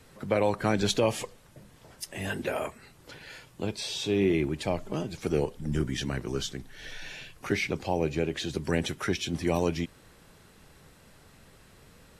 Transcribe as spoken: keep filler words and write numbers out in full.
about all kinds of stuff. And uh, let's see, we talked, well, for the newbies who might be listening, Christian apologetics is the branch of Christian theology